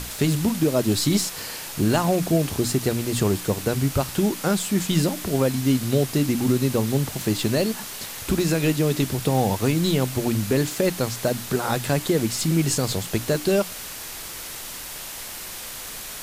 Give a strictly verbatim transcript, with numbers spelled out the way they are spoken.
Facebook de Radio six. La rencontre s'est terminée sur le score d'un but partout, insuffisant pour valider une montée des Boulonnais dans le monde professionnel. Tous les ingrédients étaient pourtant réunis hein, pour une belle fête, un stade plein à craquer avec six mille cinq cents spectateurs.